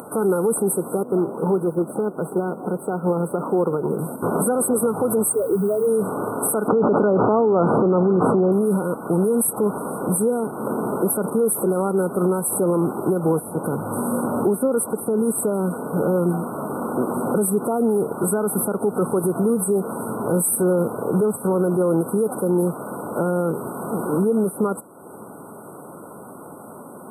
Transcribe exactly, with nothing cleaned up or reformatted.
На восемьдесят пятым годзе жыцця пасля працяглага захворвання. Зараз мы знаходзімся у двары царквы Петра і Паўла, што на вуліцы Няніга ў Менску, дзе у царкве ўсталявана труна з целам нябожчыка. Ужо распачаліся э, развітанні, зараз у царкву прыходзяць людзі з бел-чырвона-белымі кветкамі, э, вельмі шмат